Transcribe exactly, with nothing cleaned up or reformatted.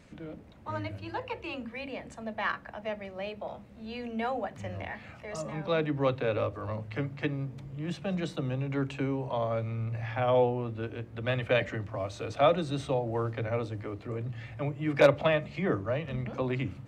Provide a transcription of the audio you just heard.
Do it. Well, and if you look at the ingredients on the back of every label, you know what's in there. There's I'm no... glad you brought that up, Irma. Can, can you spend just a minute or two on how the, the manufacturing process, how does this all work and how does it go through? And, and you've got a plant here, right, in mm-hmm. Kalihi?